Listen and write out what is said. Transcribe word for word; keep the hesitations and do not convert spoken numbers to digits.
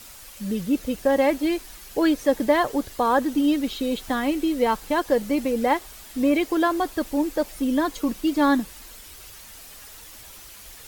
मिगी फिकर ऐ जे होई सकदा ऐ उत्पाद दियें विशेशताएं दी व्याख्या करदे बेल्लै मेरे कोला म्हत्तवपूर्ण तफसीलां छुड़की जान।